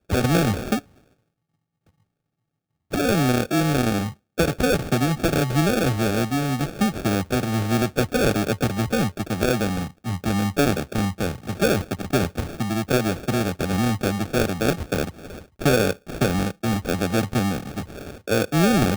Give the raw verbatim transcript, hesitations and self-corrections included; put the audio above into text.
permette prende un percorso di interagginese di un difficile per gli sviluppatori e per gli utenti che vogliono implementare appunto il testo, perché la possibilità di offrire pagamenti al di fuori del testo che sono un divertimento. Eh, non